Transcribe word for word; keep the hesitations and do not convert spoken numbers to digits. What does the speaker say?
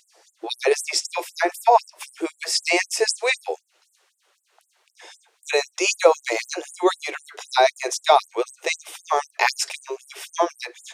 Why does he still find fault with who withstands his will? But indeed, O man, who are you to reply against God? Will they form, ask him who formed it,